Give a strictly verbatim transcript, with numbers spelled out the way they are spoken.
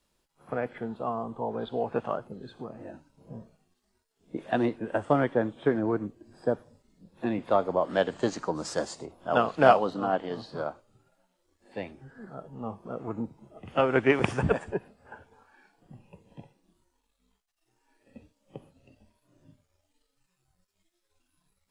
connections aren't always watertight in this way. Yeah. yeah. I mean, a Fenwick certainly wouldn't accept any talk about metaphysical necessity. That no, was, no, that was not no, his uh, thing. Uh, no, that wouldn't. I would agree with that.